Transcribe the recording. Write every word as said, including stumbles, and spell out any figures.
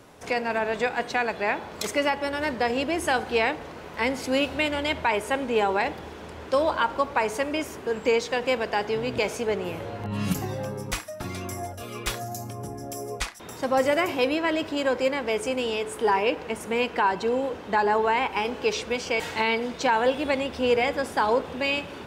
इसके अंदर जो अच्छा लग रहा है, इसके साथ में इन्होंने दही भी सर्व किया है एंड स्वीट में इन्होंने पायसम दिया हुआ है, तो आपको पायसम भी टेस्ट करके बताती हूँ कि कैसी बनी है। तो बहुत ज़्यादा हेवी वाली खीर होती है ना, वैसी नहीं है, इट्स लाइट। इसमें काजू डाला हुआ है एंड किशमिश है एंड चावल की बनी खीर है। तो साउथ में